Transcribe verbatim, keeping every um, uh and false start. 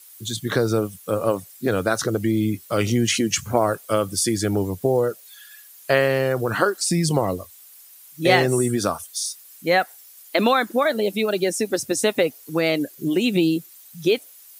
just because of, of you know, that's going to be a huge, huge part of the season moving forward. And when Hurt sees Marlo yes. in Levy's office. Yep. And more importantly, if you want to get super specific, when Levy gets